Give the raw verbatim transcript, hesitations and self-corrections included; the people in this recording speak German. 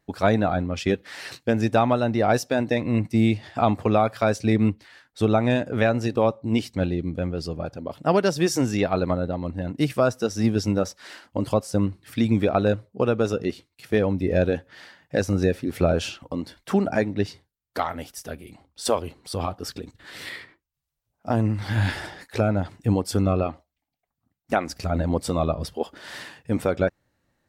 Ukraine einmarschiert. Wenn Sie da mal an die Eisbären denken, die am Polarkreis leben, so lange werden sie dort nicht mehr leben, wenn wir so weitermachen. Aber das wissen Sie alle, meine Damen und Herren. Ich weiß, dass Sie wissen das und trotzdem fliegen wir alle, oder besser ich, quer um die Erde, essen sehr viel Fleisch und tun eigentlich gar nichts dagegen. Sorry, so hart es klingt. Ein äh, kleiner emotionaler, ganz kleiner emotionaler Ausbruch im Vergleich